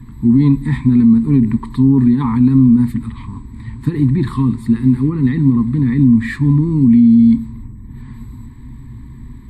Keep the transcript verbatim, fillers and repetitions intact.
وبين احنا لما نقول الدكتور يعلم ما في الارحام. فرق كبير خالص، لان اولا علم ربنا علم شمولي